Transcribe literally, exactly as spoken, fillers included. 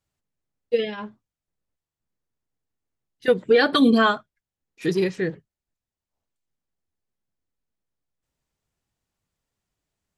对呀，就不要动它，直接是。